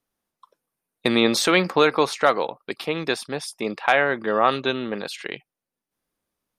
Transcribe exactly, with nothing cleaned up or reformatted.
In the ensuing political struggle, the king dismissed the entire Girondin ministry.